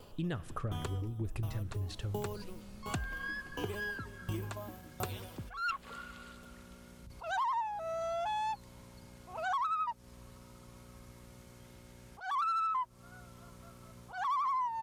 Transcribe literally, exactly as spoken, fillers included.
Enough, cried Will, with contempt in his tone.